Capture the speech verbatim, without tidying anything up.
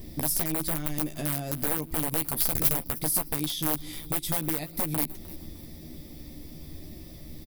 At the same time, uh, the European Week of Citizen Participation, which will be actively